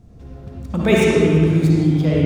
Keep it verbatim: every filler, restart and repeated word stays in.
And basically, we use the U K